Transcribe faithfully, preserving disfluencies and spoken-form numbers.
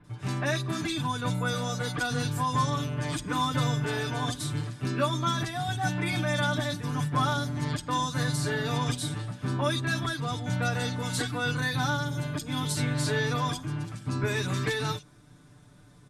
Escondimos los fuegos detrás del fogón, no los vemos. Los mareó la primera vez de unos cuantos deseos. Hoy te vuelvo a buscar el consejo, el regaño sincero, pero quedan